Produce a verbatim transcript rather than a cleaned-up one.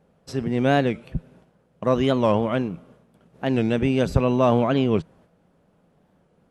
بن مالك رضي الله عنه أن النبي صلى الله عليه وسلم